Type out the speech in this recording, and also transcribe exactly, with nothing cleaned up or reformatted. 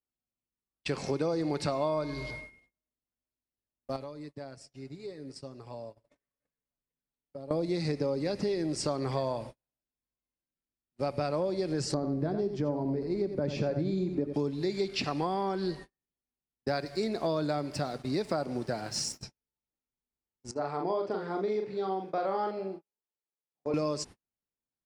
که خدای متعال برای دستگیری انسانها، برای هدایت انسانها و برای رساندن جامعه بشری به قله کمال در این عالم تعبیه فرموده است. زحمات همه پیامبران خلاص